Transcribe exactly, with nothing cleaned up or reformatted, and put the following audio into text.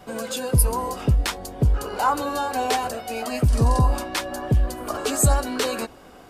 What you do? Well, I'ma learn how to be with you. Fuck these other niggas.